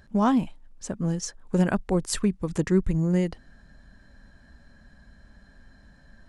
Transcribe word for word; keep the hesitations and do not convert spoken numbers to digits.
"Why?" said Mliss, with an upward sweep of the drooping lid.